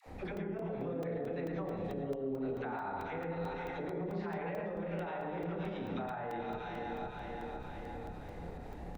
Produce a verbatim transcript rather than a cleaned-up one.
ก็คือถ้าผมเลยเป็นในช่องงูต่างๆเช่นผมเป็นผู้ชายได้ไม่เป็นไรผมเป็นผู้หญิงไป